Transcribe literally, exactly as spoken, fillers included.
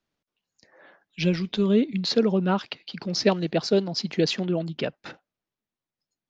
J'ajouterai une seule remarque qui concerne les personnes en situation de handicap.